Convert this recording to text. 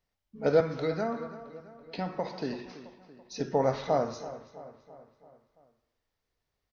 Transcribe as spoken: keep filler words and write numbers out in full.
Madame Gaudin, qu'importer, c'est pour la phrase.